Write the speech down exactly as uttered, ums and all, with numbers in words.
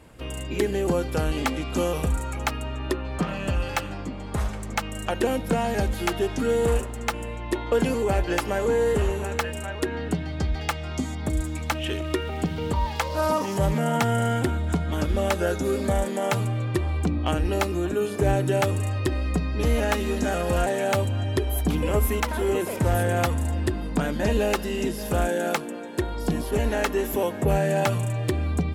Give me water in the cup. I don't tire to the pray. Only I bless my way. Shit. Oh mama, my mother good mama. I no go lose God out. Me and you now I out. You know fit to expire. My melody is fire. Since when I did for choir.